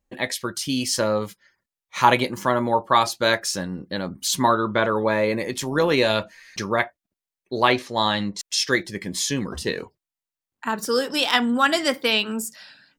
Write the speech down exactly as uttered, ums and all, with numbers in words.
expertise of how to get in front of more prospects and in a smarter, better way. And it's really a direct lifeline straight to the consumer too. Absolutely. And one of the things